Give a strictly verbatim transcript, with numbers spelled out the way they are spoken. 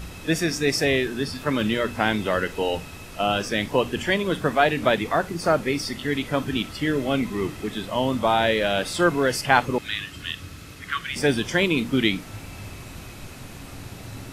This is, they say, this is from a New York Times article uh, saying, quote, the training was provided by the Arkansas-based security company Tier one Group, which is owned by uh, Cerberus Capital Management. The company says the training, including